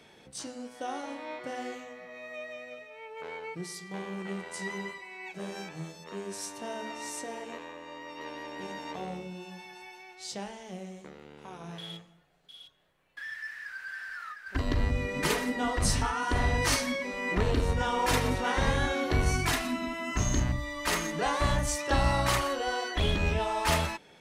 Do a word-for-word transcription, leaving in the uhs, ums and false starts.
to the bay. There's more to do than there is to say in old Shanghai. With no ties, with no plans, let's dollar in your